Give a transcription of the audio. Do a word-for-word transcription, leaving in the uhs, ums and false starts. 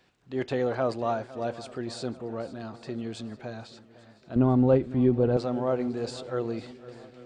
Dear Taylor, how's life? Life is pretty simple right now, ten years in your past. I know I'm late for you, but as I'm writing this early